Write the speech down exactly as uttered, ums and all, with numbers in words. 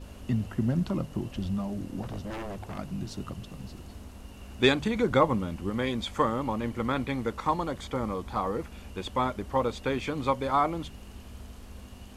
Incremental approach is now what is now required in these circumstances. The Antigua government remains firm on implementing the common external tariff despite the protestations of the island's